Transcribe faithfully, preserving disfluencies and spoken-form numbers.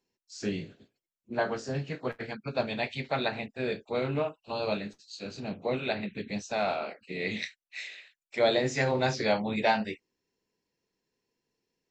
Sí. La cuestión es que, por ejemplo, también aquí para la gente del pueblo, no de Valencia, ciudad, sino del pueblo, la gente piensa que, que Valencia es una ciudad muy grande.